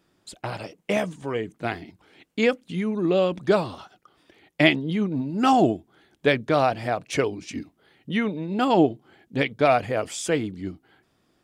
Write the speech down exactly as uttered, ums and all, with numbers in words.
So out of everything, if you love God and you know that God have chose you, you know that God have saved you,